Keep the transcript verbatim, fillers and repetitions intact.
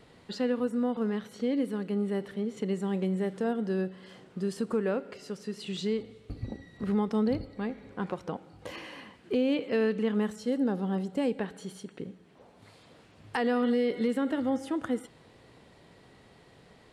Chaleureusement remercier les organisatrices et les organisateurs de, de ce colloque sur ce sujet. Vous m'entendez? Oui, important. Et euh, de les remercier de m'avoir invité à y participer. Alors, les, les interventions précédentes